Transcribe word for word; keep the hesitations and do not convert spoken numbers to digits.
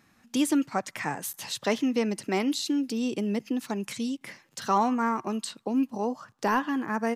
In diesem Podcast sprechen wir mit Menschen, die inmitten von Krieg, Trauma und Umbruch daran arbeiten,